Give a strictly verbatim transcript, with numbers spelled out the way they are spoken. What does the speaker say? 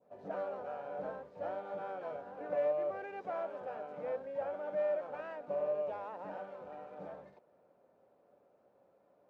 You raise the money to buy the time to get me out of my bed and crying for a job.